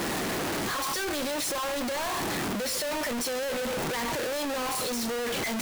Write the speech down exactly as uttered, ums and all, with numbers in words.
After leaving Florida, the storm continued rapidly northeastward and